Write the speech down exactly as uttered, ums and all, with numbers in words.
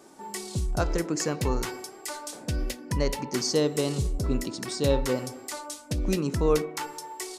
After, for example, knight b to seven, queen takes b seven, queen e four,